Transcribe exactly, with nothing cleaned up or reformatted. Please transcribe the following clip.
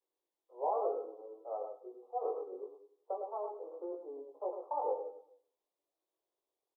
Varieties of the caribou sometimes include the tocados,